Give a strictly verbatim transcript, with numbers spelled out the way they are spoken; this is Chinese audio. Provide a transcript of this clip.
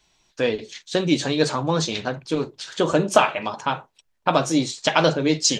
对，身体成一个长方形，它就就很窄嘛，它它把自己夹得特别紧，